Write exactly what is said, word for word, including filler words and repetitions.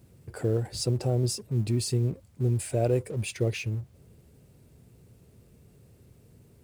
occur, sometimes inducing lymphatic obstruction.